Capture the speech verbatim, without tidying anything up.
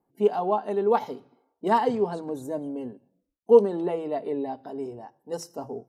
في أوائل الوحي: يا أيها المزمل قم الليل إلا قليلا نصفه